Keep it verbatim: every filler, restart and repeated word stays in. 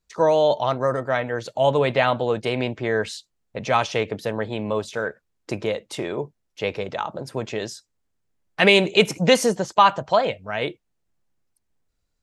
scroll on RotoGrinders all the way down below Dameon Pierce and Josh Jacobs and Raheem Mostert to get to J K. Dobbins, which is, I mean, it's this is the spot to play in, right?